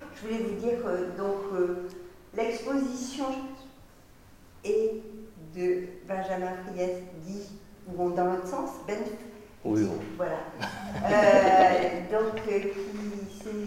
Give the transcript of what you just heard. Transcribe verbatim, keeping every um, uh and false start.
Je voulais vous dire, euh, donc, euh, l'exposition est de Benjamin Friès dit, ou dans l'autre sens, Ben, oui, bon. Voilà. Euh, donc, euh, qui